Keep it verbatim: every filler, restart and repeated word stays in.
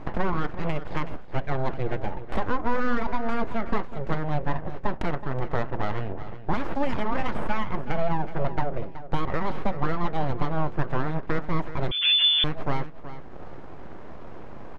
Or any text that I want you to get. So overall, I didn't answer your question, Tommy, but it was still kind of fun to talk about anyway. Last week, I really saw a video from Adobe that hosted while ago a demo for drawing process and a